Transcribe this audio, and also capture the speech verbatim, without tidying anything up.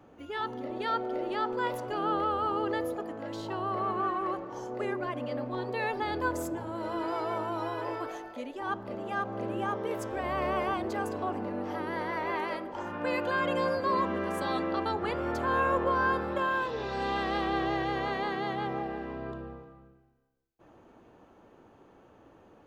Giddy up, giddy up, giddy up, let's go. Let's look at the show. We're riding in a wonderland of snow. Giddy up, giddy up, giddy up, it's grand, just holding your hand. We're gliding along with the song of a winter wonderland.